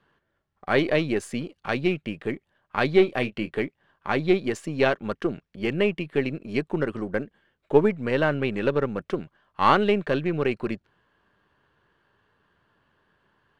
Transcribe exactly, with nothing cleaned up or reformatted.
IISc, ஐஐடிகள், ஐஐஐடிகள், IISER மற்றும் என்ஐடிகளின் இயக்குநர்களுடன் Covid மேலாண்மை நிலவரம் மற்றும் ஆன்லைன் கல்வி முறை குறித்து